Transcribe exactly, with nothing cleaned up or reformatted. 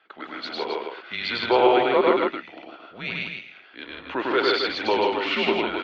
With his love, he's involving other people. We, in professing his love for Shulman,